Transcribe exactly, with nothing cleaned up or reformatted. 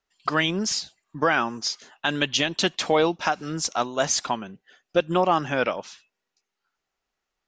Greens, browns, and magenta toile patterns are less common, but not unheard of.